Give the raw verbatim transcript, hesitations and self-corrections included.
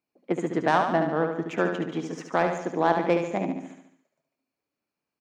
is a devout member of the Church of Jesus Christ of Latter-day Saints.